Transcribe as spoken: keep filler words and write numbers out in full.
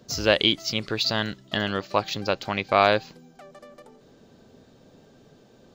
This is at eighteen percent, and then reflections at twenty-five.